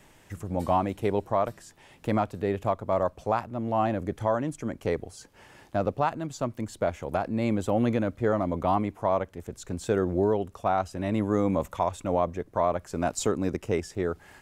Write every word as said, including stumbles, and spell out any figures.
From Mogami Cable Products, came out today to talk about our Platinum line of guitar and instrument cables. Now the Platinum is something special. That name is only going to appear on a Mogami product if it's considered world-class in any room of cost no object products, and that's certainly the case here.